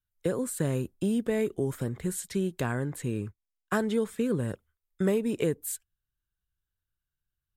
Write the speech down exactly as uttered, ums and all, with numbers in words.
it'll say eBay Authenticity Guarantee. And you'll feel it. Maybe it's